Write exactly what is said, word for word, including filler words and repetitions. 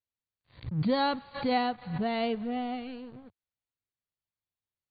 Dubstep, baby.